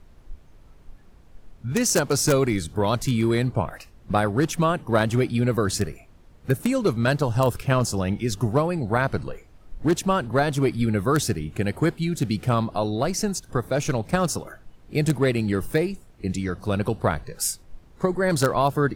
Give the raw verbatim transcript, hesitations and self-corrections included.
This episode is brought to you in part by Richmont Graduate University. The field of mental health counseling is growing rapidly. Richmont Graduate University can equip you to become a licensed professional counselor, integrating your faith into your clinical practice. Programs are offered